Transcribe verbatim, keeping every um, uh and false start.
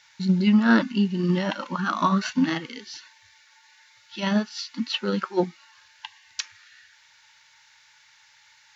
just do not even know how awesome that is. Yeah, that's, that's really cool.